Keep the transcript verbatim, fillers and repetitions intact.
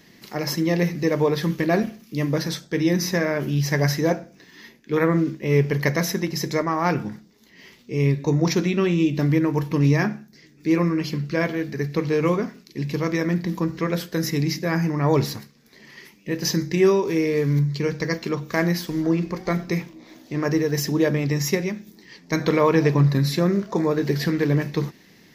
a las señales de la población penal y en base a su experiencia y sagacidad lograron eh, percatarse de que se tramaba algo. Eh, con mucho tino y también oportunidad pidieron un ejemplar detector de droga, el que rápidamente encontró las sustancias ilícitas en una bolsa. En este sentido, eh, quiero destacar que los canes son muy importantes en materia de seguridad penitenciaria, tanto en labores de contención como detección de elementos